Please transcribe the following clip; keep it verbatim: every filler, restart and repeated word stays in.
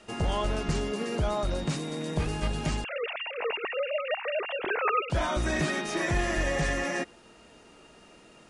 Wanna do it all again. Thousand